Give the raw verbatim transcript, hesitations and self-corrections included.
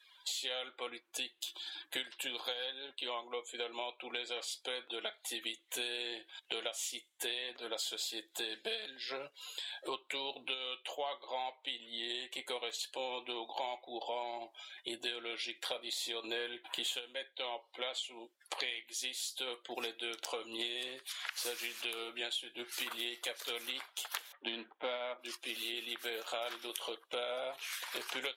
social, politique, culturel, qui englobe finalement tous les aspects de l'activité, de la cité, de la société belge, autour de trois grands piliers qui correspondent aux grands courants idéologiques traditionnels qui se mettent en place ou préexistent pour les deux premiers. Il s'agit de, bien sûr, du pilier catholique, d'une part, du pilier libéral, d'autre part, et puis le